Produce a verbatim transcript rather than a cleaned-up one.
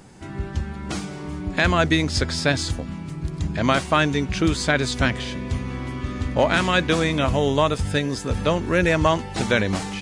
Am I being successful? Am I finding true satisfaction? Or am I doing a whole lot of things that don't really amount to very much?